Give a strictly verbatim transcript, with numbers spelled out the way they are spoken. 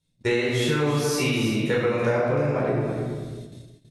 De hecho, si te preguntaba por el Mario,